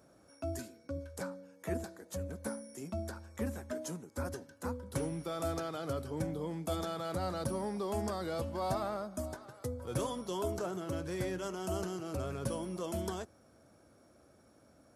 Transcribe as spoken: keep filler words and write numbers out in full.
Dhum dhum ta na na na na dhum dhum agappa dhum dhum ta na na de na na na na na dhum dhum